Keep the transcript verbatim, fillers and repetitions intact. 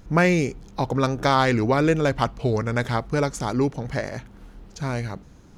ไม่ออกกำลังกายหรือว่าเล่นอะไรผัดโผนนะครับเพื่อรักษารูปของแผลใช่ครับ